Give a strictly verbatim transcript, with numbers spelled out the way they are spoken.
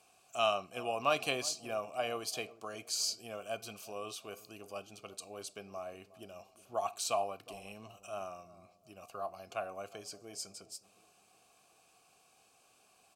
Um, and well, in my case, you know, I always take breaks, you know, it ebbs and flows with League of Legends, but it's always been my, you know, rock solid game, um, you know, throughout my entire life, basically, since it's